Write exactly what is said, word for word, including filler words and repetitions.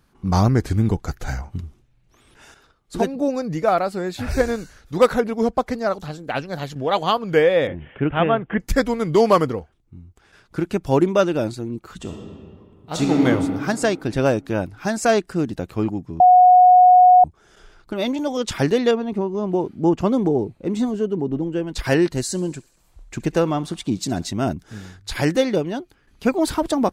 마음에 드는 것 같아요. 음. 성공은 근데, 네가 알아서 해. 실패는 누가 칼 들고 협박했냐라고 다시 나중에 다시 뭐라고 하면 돼. 음, 그렇게, 다만 그 태도는 너무 마음에 들어. 음, 그렇게 버림받을 가능성이 크죠. 지금 한 사이클 제가 얘기한 한 사이클이다 결국은. 그럼 엠지 노조가 잘 되려면 결국은 뭐, 뭐 저는 뭐 엠지 노조도 뭐 노동자면 잘 됐으면 좋, 좋겠다는 마음 솔직히 있진 않지만 음. 잘 되려면 결국은 사업장 바,